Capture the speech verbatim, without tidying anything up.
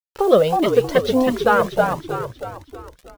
Following is a touching example.